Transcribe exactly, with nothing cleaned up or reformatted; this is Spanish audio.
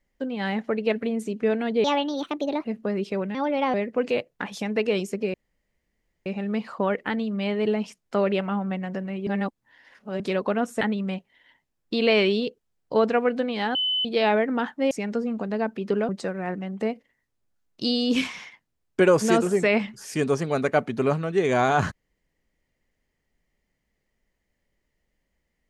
oportunidades porque al principio no llegué. Y a ver ni diez capítulos. Después dije, bueno, voy a volver a ver porque hay gente que dice que es el mejor anime de la historia, más o menos, ¿entendés? Yo no quiero conocer anime. Y le di otra oportunidad y llegué a ver más de ciento cincuenta capítulos, mucho realmente. Y Pero no ciento cincuenta sé, ciento cincuenta capítulos no llega